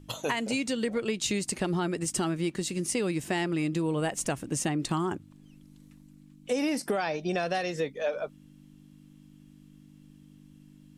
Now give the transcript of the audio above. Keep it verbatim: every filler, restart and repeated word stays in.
And do you deliberately choose to come home at this time of year because you can see all your family and do all of that stuff at the same time? It is great. You know, that is a... a